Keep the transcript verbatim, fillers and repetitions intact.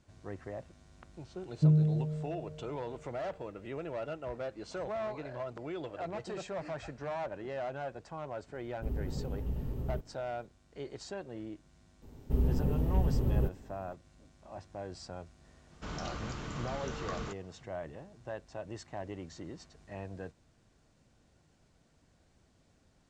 recreated? Well, certainly something to look forward to, well, from our point of view anyway. I don't know about yourself. Well, I'm getting behind the wheel of it. I'm not too sure if I should drive it. Yeah, I know at the time I was very young and very silly, but uh, it, it certainly, there's an enormous amount of, uh, I suppose, uh, uh, knowledge out there in Australia that uh, this car did exist and that